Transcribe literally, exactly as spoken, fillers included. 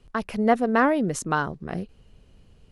I can never marry Miss Mildmay.